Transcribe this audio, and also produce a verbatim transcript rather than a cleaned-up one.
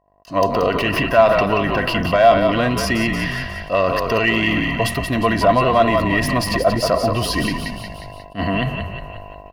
Od Griffitha to boli takí dvaja milenci, ktorí postupne boli zamorovaní v miestnosti, aby sa udusili. Mhm.